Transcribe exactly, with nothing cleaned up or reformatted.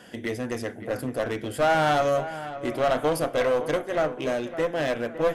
y piensan que se compraste un carrito usado y toda la cosa, pero creo que la, la, el tema de repuesto